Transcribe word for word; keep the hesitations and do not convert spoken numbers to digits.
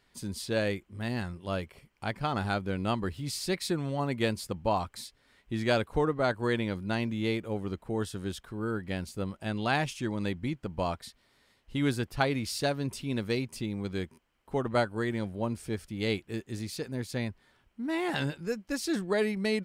and say, man, like, I kind of have their number. He's six and one against the Bucs. He's got a quarterback rating of ninety-eight over the course of his career against them. And last year when they beat the Bucs, he was a tighty seventeen of eighteen with a quarterback rating of one fifty-eight. Is he sitting there saying, man, th- this is ready-made